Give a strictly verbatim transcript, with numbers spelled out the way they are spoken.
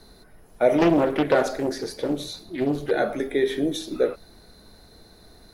Early multitasking systems used applications that